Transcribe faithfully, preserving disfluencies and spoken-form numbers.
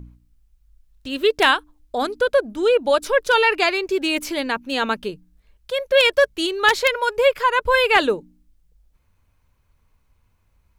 টিভিটা অন্তত দুই বছর চলার গ্যারাণ্টি দিয়েছিলেন আপনি আমাকে, কিন্তু এ তো তিন মাসের মধ্যেই খারাপ হয়ে গেল!